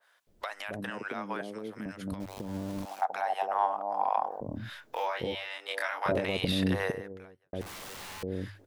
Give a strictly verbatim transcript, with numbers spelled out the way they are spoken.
bañarte en un lago es más o menos como, como una playa, ¿no? O, o allí en Nicaragua tenéis eh, playas